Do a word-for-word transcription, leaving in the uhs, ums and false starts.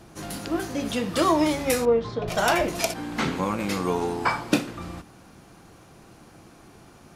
What did you do when you were so tired? Morning roll.